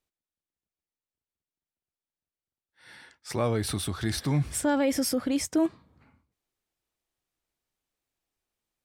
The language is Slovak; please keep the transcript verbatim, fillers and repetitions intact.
Sláva Isusu Christu. Sláva Isusu Christu.